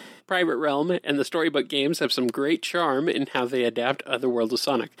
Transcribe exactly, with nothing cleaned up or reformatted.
Private Realm and the Storybook games have some great charm in how they adapt Otherworld of Sonic.